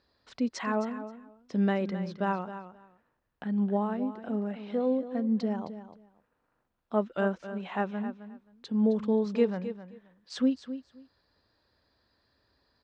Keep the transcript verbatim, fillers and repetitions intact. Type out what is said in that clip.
lofty tower, the maiden's bower, and wide o'er hill and dell, of earthly heaven to mortals given, sweet,